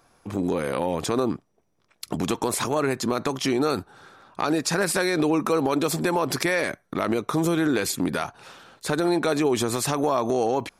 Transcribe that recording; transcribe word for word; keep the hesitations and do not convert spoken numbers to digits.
본 거예요. 저는 무조건 사과를 했지만 떡주인은 아니 차례상에 놓을 걸 먼저 손대면 어떡해? 라며 큰 소리를 냈습니다. 사장님까지 오셔서 사과하고